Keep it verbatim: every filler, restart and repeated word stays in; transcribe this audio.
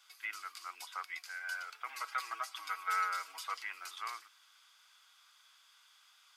للمصابين. ثم تم نقل المصابين الزوز